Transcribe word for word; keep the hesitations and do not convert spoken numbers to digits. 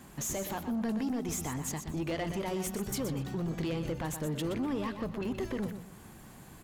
Se fa un bambino a distanza, gli garantirai istruzione, un nutriente pasto al giorno e acqua pulita per un...